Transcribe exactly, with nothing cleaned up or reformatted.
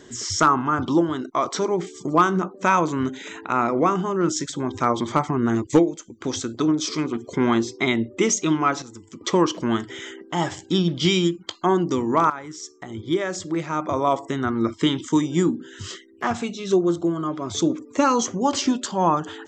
some mind-blowing uh, total of one thousand one hundred sixty-one thousand five hundred nine votes were posted during the streams of coins, and this emerges the victorious coin F E G on the rise. And yes, we have a lot of things and a thing for you. F E G is always going up, and so tell us what you thought